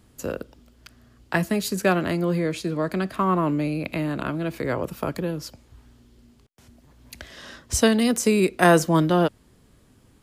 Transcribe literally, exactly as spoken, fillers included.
it. I think she's got an angle here. She's working a con on me, and I'm going to figure out what the fuck it is. So Nancy, as one does,